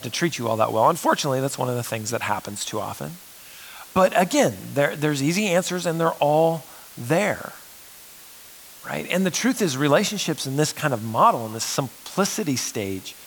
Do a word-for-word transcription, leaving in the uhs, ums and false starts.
to treat you all that well. Unfortunately, that's one of the things that happens too often. But again, there, there's easy answers and they're all there, right? And the truth is relationships in this kind of model, in this simplicity stage,